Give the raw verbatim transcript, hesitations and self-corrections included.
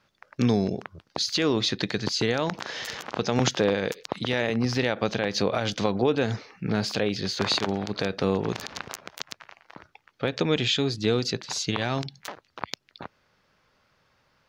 ну, сделаю все-таки этот сериал, потому что я не зря потратил аж два года на строительство всего вот этого вот. Поэтому решил сделать этот сериал.